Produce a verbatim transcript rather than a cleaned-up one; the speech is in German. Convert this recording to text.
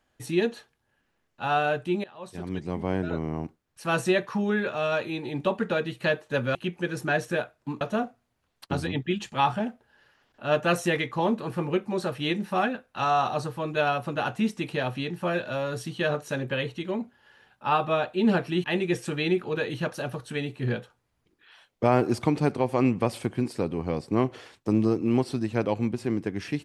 äh, Dinge Ja, auszudrücken. mittlerweile, ja. Zwar sehr cool äh, in, in Doppeldeutigkeit der Wörter, gibt mir das meiste um Wörter, also Mhm. in Bildsprache. Äh, das sehr gekonnt und vom Rhythmus auf jeden Fall, äh, also von der, von der Artistik her auf jeden Fall, äh, sicher hat es seine Berechtigung, aber inhaltlich einiges zu wenig oder ich habe es einfach zu wenig gehört. Ja, es kommt halt drauf an, was für Künstler du hörst, ne? Dann, dann musst du dich halt auch ein bisschen mit der Geschichte